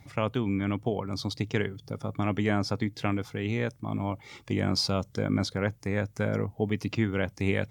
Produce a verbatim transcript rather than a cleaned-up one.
framförallt Ungern och Polen som sticker ut. Därför att man har begränsat yttrandefrihet, man har begränsat eh, mänskliga rättigheter, H B T Q-rättigheter.